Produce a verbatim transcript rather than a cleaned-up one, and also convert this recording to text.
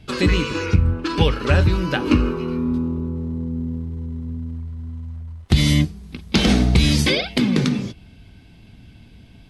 Tenido por Radio UNDAM.